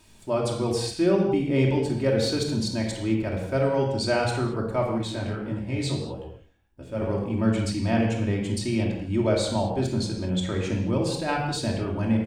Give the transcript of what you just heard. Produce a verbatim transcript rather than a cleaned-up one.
Floods will still be able to get assistance next week at a federal disaster recovery center in Hazelwood. The Federal Emergency Management Agency and the U S Small Business Administration will staff the center when it